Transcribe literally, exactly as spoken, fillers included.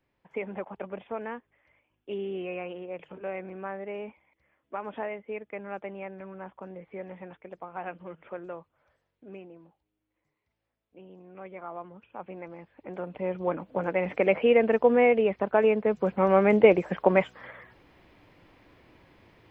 habitación de cuatro personas y el sueldo de mi madre, vamos a decir que no la tenían en unas condiciones en las que le pagaran un sueldo mínimo. Y no llegábamos a fin de mes. Entonces, bueno, cuando tienes que elegir entre comer y estar caliente, pues normalmente eliges comer.